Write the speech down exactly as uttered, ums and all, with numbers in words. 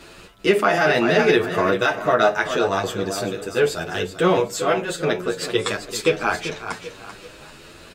If I had a negative card, that card actually allows me to send it to their side. I don't, so I'm just going to click skip, skip action.